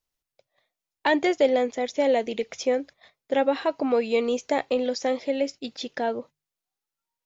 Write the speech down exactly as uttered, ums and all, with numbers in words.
Antes de lanzarse a la dirección, trabaja como guionista en Los Ángeles y Chicago.